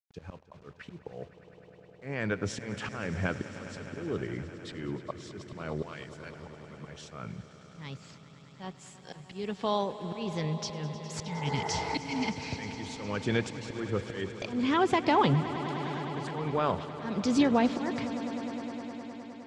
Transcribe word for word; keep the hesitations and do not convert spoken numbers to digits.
to help other people, and at the same time have the flexibility to assist my wife and my son. Nice. That's a beautiful reason to start it. Thank you so much. And it's a leap of faith. And how is that going? It's going well. Um, does your wife work?